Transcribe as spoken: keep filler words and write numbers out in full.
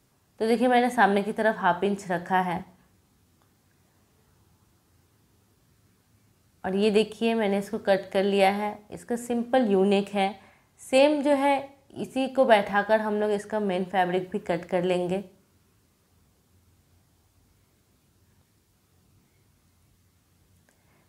तो देखिए मैंने सामने की तरफ हाफ इंच रखा है और ये देखिए मैंने इसको कट कर लिया है। इसका सिंपल यूनिक है। सेम जो है इसी को बैठाकर हम लोग इसका मेन फैब्रिक भी कट कर लेंगे।